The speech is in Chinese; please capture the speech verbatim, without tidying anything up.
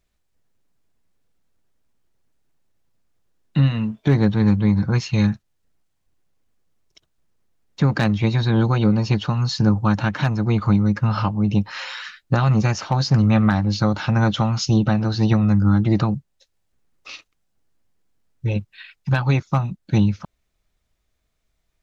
嗯，对的，对的，对的，而且就感觉就是如果有那些装饰的话，它看着胃口也会更好一点。然后你在超市里面买的时候，它那个装饰一般都是用那个绿豆，对，一般会放，对，